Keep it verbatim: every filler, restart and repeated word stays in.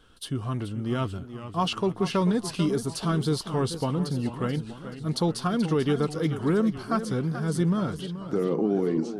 two hundred in the other. Ashkol Krushelnitsky is the Times' correspondent in Ukraine and told Times Radio that a grim pattern has emerged. There are always